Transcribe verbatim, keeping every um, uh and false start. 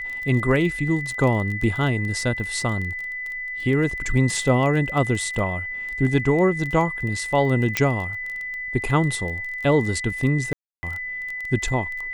in grey fields gone, behind the set of sun, heareth between star and other star, through the door of the darkness fallen ajar, the counsel, eldest of things that are, the talk,